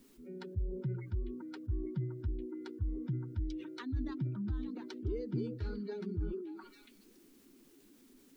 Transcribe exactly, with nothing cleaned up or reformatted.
Another banger. Baby, calm down.